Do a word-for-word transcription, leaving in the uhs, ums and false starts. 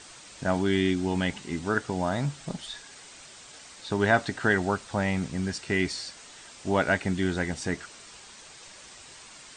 Now we will make a vertical line. Oops. So we have to create a work plane. In this case, what I can do is I can say